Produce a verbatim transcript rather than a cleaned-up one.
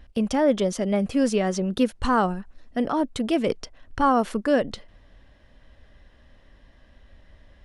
Intelligence and enthusiasm give power, and ought to give it power for good.